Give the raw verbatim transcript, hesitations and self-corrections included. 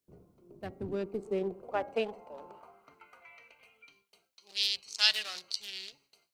that the work is then quite tentative. We decided on two